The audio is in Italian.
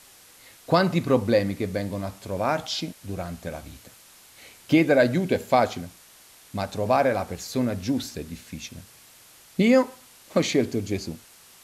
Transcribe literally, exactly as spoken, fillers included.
Quanti problemi che vengono a trovarci durante la vita. Chiedere aiuto è facile, ma trovare la persona giusta è difficile. Io ho scelto Gesù.